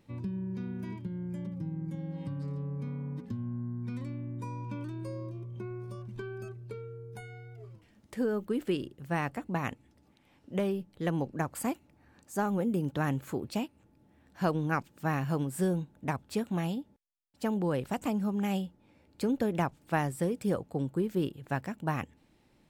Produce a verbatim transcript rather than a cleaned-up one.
Thưa quý vị và các bạn, đây là mục đọc sách do Nguyễn Đình Toàn phụ trách, Hồng Ngọc và Hồng Dương đọc trước máy. Trong buổi phát thanh hôm nay, chúng tôi đọc và giới thiệu cùng quý vị và các bạn